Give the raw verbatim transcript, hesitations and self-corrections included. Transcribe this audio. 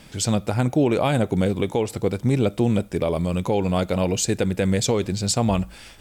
Se sanoi, että hän kuuli aina, kun me tuli koulusta kotiin, että millä tunnetilalla me olin koulun aikana ollut siitä, miten me soitin sen saman